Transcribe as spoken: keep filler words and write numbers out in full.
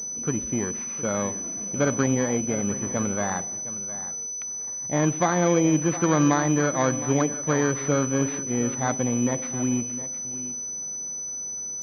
pretty fierce, so you better bring your A game if you're coming to that. And finally, just a reminder, our joint prayer service is happening next week